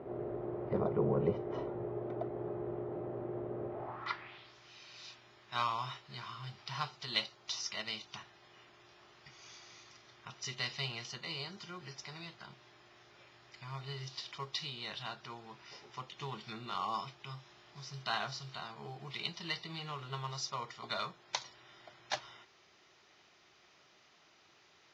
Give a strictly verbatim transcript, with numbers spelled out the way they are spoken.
Det var dåligt. Ja, jag har inte haft det lätt, ska jag veta. Att sitta i fängelse, det är inte roligt, ska ni veta. Jag har blivit torterad och fått dåligt med mat och, och sånt där och sånt där. Och, och det är inte lätt i min ålder när man har svårt för att gå.